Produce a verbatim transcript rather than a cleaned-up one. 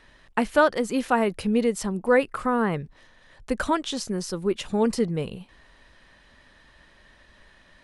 I felt as if I had committed some great crime, the consciousness of which haunted me.